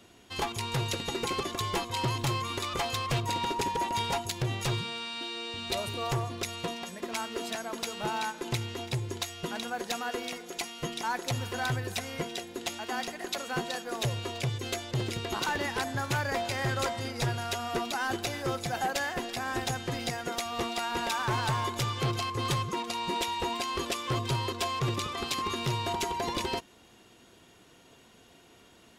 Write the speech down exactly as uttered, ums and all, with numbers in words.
अनवर जमाली आखिर मिश्रा मिलसी अदा केड़े तरह साथे पियो हाले अनवर केड़ो जीअणो बातियो सर खाइण पीअणो